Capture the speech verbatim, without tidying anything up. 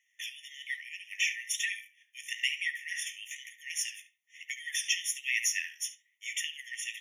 Some of them wonder why no insurance too. With the name your Progressive will from Progressive. It works just the way it sounds. You tell Progressive